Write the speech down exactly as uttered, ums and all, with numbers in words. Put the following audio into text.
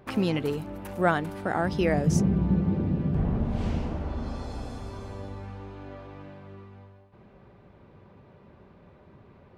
Community, run for our heroes.